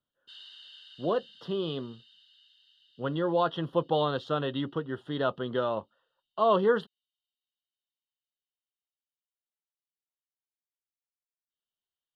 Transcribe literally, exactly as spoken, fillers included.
What team, when you're watching football on a Sunday, do you put your feet up and go, oh, here's